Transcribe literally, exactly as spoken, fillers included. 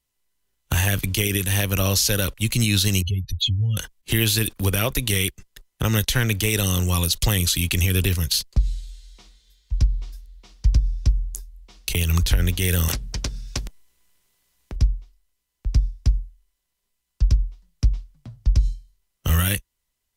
I have it gated. I have it all set up. You can use any gate that you want. Here's it without the gate. And I'm going to turn the gate on while it's playing so you can hear the difference. Okay, and I'm going to turn the gate on. All right.